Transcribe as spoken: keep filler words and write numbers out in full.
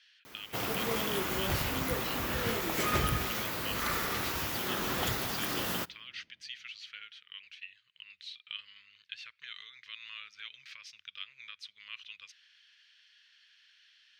Total spezifisches Feld irgendwie. Und ähm, ich habe mir irgendwann mal sehr umfassend Gedanken dazu gemacht und das